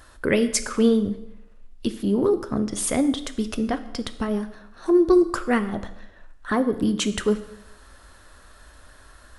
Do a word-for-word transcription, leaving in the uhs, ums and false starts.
Great Queen, if you will condescend to be conducted by a humble crab, I will lead you to a